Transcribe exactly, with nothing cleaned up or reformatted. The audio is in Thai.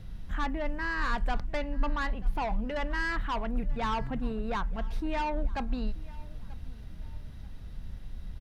ค่ะเดือนหน้าอาจจะเป็นประมาณอีกสองเดือนหน้าค่ะวันหยุดยาวพอดีอยากมาเที่ยวกระบี่